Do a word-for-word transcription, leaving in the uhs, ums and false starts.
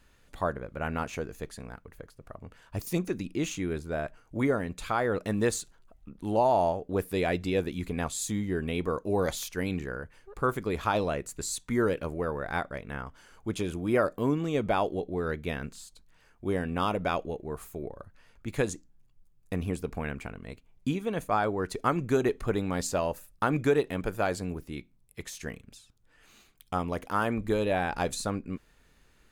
part of it, but I'm not sure that fixing that would fix the problem. I think that the issue is that we are entirely, and this law with the idea that you can now sue your neighbor or a stranger perfectly highlights the spirit of where we're at right now, which is we are only about what we're against. We are not about what we're for. Because, and here's the point I'm trying to make, even if I were to, I'm good at putting myself, I'm good at empathizing with the extremes. Um, like I'm good at, I've some,